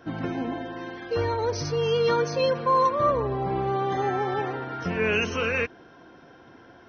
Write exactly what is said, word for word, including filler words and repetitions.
有喜有幸福，千岁。